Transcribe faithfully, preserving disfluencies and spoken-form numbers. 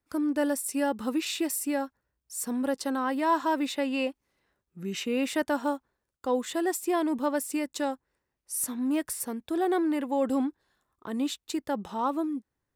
अस्माकं दलस्य भविष्यस्य संरचनायाः विषये, विशेषतः कौशलस्य अनुभवस्य च सम्यक् सन्तुलनं निर्वोढुम् अनिश्चितभावं।